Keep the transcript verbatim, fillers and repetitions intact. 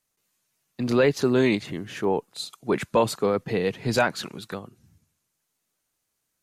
In the later Looney Tunes shorts which Bosko appeared, his accent was gone.